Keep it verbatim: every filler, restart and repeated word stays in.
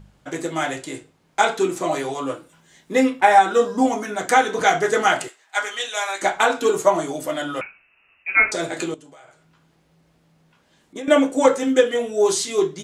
bete maleke altol fa yo wolon ning aya lo lungo min na kali buka bete make abe min la ka altol fa yo fa na lo sal hakilo tuba ni nam ko timbe min wosi o